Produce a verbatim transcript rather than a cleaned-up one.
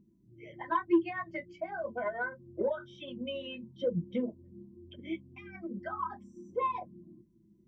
and I began to tell her what she needed to do. And God said,